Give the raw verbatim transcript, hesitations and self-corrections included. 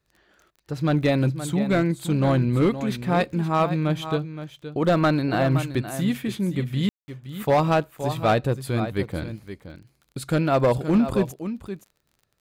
dass man gerne dass man Zugang, gerne Zugang zu neuen Möglichkeiten, Möglichkeiten haben möchte, haben möchte oder man in oder einem man spezifischen, in einem spezifischen Gebiet, Gebiet vorhat, vorhat, sich weiterzuentwickeln. Sich weiterzuentwickeln. Es können aber auch unpräzise